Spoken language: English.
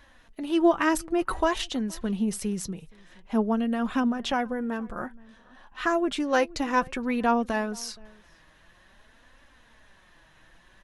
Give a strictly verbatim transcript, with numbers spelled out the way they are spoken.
And he will ask me questions when he sees me. He'll want to know how much I remember. How would you like to have to read all those?